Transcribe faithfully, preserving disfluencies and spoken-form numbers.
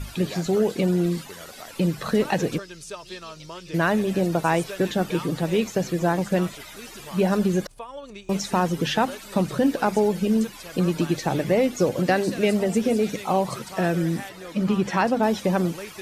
so im, im, also im Medienbereich wirtschaftlich unterwegs, dass wir sagen können, wir haben diese Transformationsphase geschafft, vom Print-Abo hin in die digitale Welt. So, und dann werden wir sicherlich auch ähm, im Digitalbereich, wir haben